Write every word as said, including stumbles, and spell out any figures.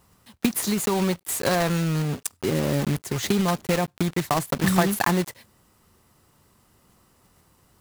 ein bisschen so mit, ähm, äh, mit so Schematherapie befasst, aber mhm. ich kann jetzt auch nicht